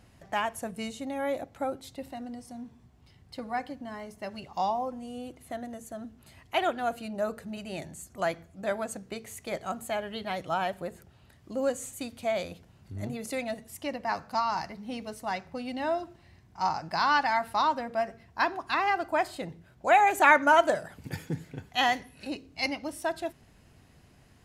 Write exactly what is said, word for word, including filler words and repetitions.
That's a visionary approach to feminism, to recognize that we all need feminism. I don't know if you know comedians, like there was a big skit on Saturday Night Live with Louis C K, mm-hmm. and he was doing a skit about God, and he was like, well, you know, uh, God, our Father, but I'm, I have a question. Where is our mother? and, he, and it was such a